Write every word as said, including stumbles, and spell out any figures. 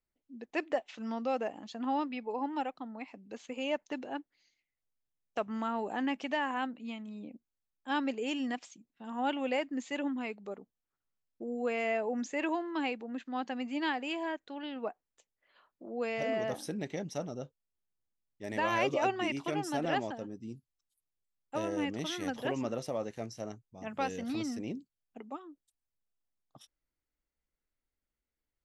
بتبدأ في الموضوع ده عشان هو بيبقوا هم رقم واحد، بس هي بتبقى طب ما هو انا كده عم يعني اعمل ايه لنفسي؟ فهو الولاد مصيرهم هيكبروا و... ومصيرهم هيبقوا مش معتمدين عليها طول الوقت. حلو، ده في وده سن كام سنة ده؟ يعني هو عادي هيقعدوا اول قد ما ايه، كام يدخلوا سنة المدرسة. معتمدين؟ اول ما آه يدخلوا ماشي، هيدخلوا المدرسة المدرسة بعد كام سنة؟ اربع بعد خمس سنين سنين؟ اربعة.